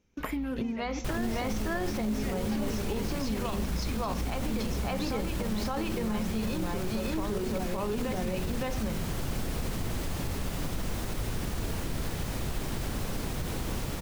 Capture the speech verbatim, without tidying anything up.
Investors, investors sentiment has also remained strong. Evidence, evidence, solid domestic demand follows a foreign direct investment.